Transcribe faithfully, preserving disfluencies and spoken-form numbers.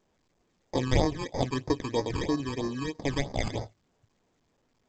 Andrade ha detto che deve scegliere io cosa fare.